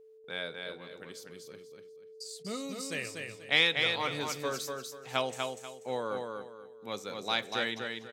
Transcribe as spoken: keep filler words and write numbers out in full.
That, that went pretty smoothly. Smooth sailing. And, and on his on first, first health, health or, or was it life, life drain, drain